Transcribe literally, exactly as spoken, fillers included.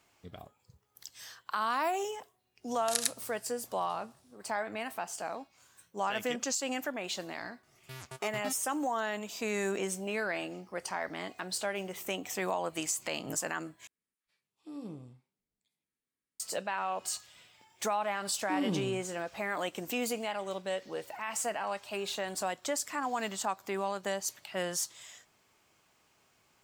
about? I love Fritz's blog, Retirement Manifesto. A lot Thank of you. interesting information there. And as someone who is nearing retirement, I'm starting to think through all of these things. And I'm hmm, about drawdown strategies, hmm. and I'm apparently confusing that a little bit with asset allocation. So I just kind of wanted to talk through all of this because